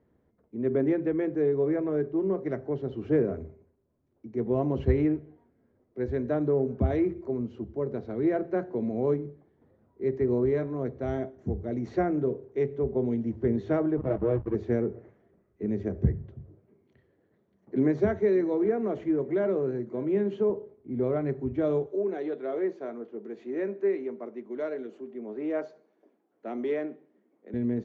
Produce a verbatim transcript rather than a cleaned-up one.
independientemente del gobierno de turno, a que las cosas sucedan y que podamos seguir presentando un país con sus puertas abiertas, como hoy este gobierno está focalizando esto como indispensable para poder crecer en ese aspecto. El mensaje del gobierno ha sido claro desde el comienzo y lo habrán escuchado una y otra vez a nuestro presidente y en particular en los últimos días también en el mensaje